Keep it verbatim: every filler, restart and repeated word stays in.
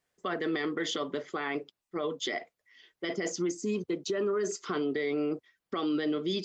by the members of the FLANC project that has received a generous funding from the Norwegian